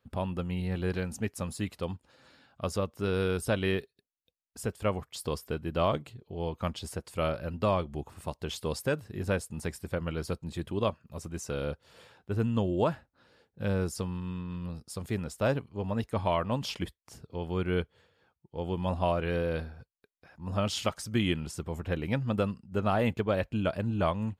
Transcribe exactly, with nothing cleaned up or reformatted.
pandemi eller en smittsom sykdom. Altså at uh, særlig sett fra vårt ståsted i dag, og kanskje sett fra en dagbokforfatters ståsted i seksten sekstifem eller sytten tjueto, da, altså disse, dette nået uh, som, som finnes der, hvor man ikke har noen slutt, og hvor, og hvor man har, uh, man har en slags begynnelse på fortellingen, men den, den er egentlig bare et, en lang